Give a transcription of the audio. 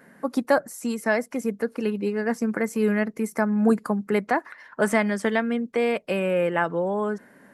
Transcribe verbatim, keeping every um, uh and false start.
Poquito, sí, sabes que siento que Lady Gaga siempre ha sido una artista muy completa, o sea, no solamente eh, la voz.